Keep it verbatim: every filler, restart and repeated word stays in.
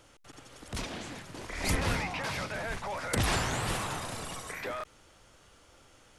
Enemy captured the headquarters.